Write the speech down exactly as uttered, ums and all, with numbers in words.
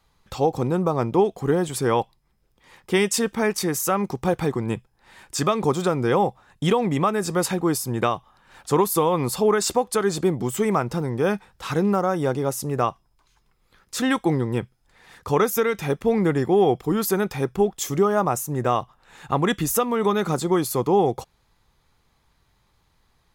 더 걷는 방안도 고려해주세요. 케이 칠팔칠삼 구팔팔구님, 지방 거주자인데요. 일억 미만의 집에 살고 있습니다. 저로선 서울에 십억짜리 집이 무수히 많다는 게 다른 나라 이야기 같습니다. 칠육공육님, 거래세를 대폭 늘리고 보유세는 대폭 줄여야 맞습니다. 아무리 비싼 물건을 가지고 있어도